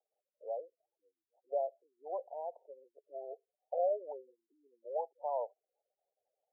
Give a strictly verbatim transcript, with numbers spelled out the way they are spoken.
right? That your actions will always be more powerful